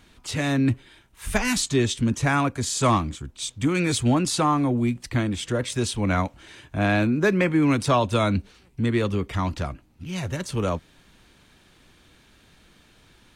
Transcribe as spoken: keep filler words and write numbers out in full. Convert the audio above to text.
ten fastest Metallica songs. We're just doing this one song a week to kind of stretch this one out. And then maybe when it's all done, maybe I'll do a countdown. Yeah, that's what I'll...